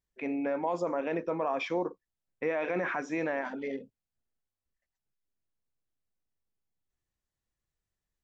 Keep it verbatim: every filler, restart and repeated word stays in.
لكن معظم اغاني تامر عاشور هي اغاني حزينه يعني.